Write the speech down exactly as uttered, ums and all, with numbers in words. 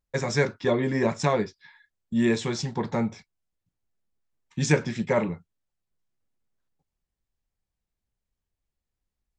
hacer? ¿Qué habilidad sabes? Y eso es importante. Y certificarla.